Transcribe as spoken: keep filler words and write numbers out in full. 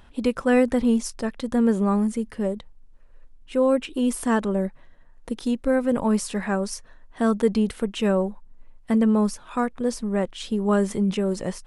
He declared that he stuck to them as long as he could. George E. Sadler, the keeper of an oyster house, held the deed for Joe, and the most heartless wretch he was in Joe's estimation.